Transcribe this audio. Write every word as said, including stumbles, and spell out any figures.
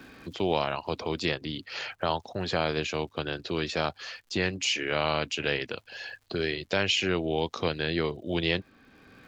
做啊，然后投简历，然后空下来的时候可能做一下兼职啊之类的。对，但是我可能有五年